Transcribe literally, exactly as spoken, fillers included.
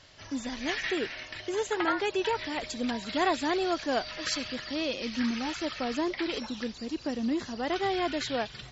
زرختې زه زمنګه دې ډکه چې د مازدیګر اذان یې وکړه. شفیقې د ملا صاحب په اذان پورې د ګلپري پرونی خبره را یاده شوه